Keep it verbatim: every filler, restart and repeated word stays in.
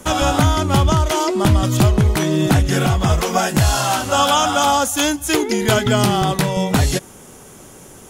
Abelana bara mama charuwe agira marubanya. Wana sinti udirajalo.